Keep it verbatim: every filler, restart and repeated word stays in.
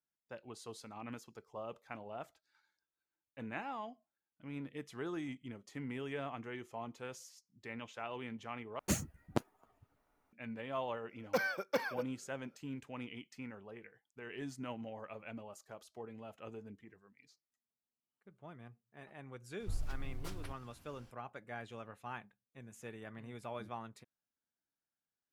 that was so synonymous with the club kind of left. And now, I mean, it's really, you know, Tim Melia, Andreu Fontes, Daniel Shalhoub, and Johnny Russ. And they all are, you know, twenty seventeen, twenty eighteen or later. There is no more of M L S Cup sporting left other than Peter Vermees. Good point, man. And, and with Zeus, I mean, he was one of the most philanthropic guys you'll ever find in the city. I mean, he was always volunteering.